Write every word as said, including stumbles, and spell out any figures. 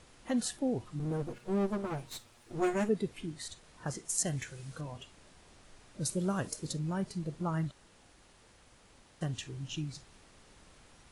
Henceforth we know that all the light, wherever diffused, has its centre in God, as the light that enlightened the blind centre in Jesus.